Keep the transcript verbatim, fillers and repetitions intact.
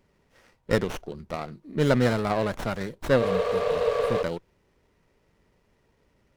eduskuntaan. Millä mielellä olet, Sari, seurannut sote-uudistusta?